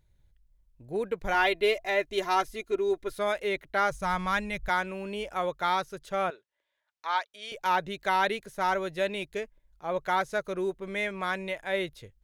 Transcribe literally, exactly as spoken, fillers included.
Good Friday ऐतिहासिक रूपसँ एकटा सामान्य कानूनी अवकाश छल आ ई आधिकारिक सार्वजनिक अवकाशक रूपमे मान्य अछि।